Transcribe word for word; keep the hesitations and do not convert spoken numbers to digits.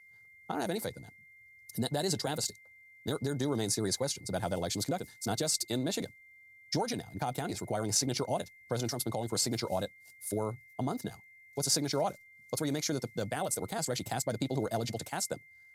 I don't have any faith in that. And that, that is a travesty. There, there do remain serious questions about how that election was conducted. It's not just in Michigan. Georgia now, in Cobb County, is requiring a signature audit. President Trump's been calling for a signature audit for a month now. What's a signature audit? That's where you make sure that the, the ballots that were cast were actually cast by the people who were eligible to cast them.